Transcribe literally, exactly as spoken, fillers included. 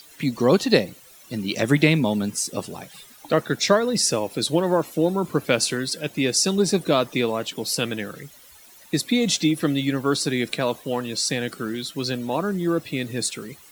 you grow today in the everyday moments of life. Doctor Charlie Self is one of our former professors at the Assemblies of God Theological Seminary. His P H D from the University of California, Santa Cruz was in modern European history,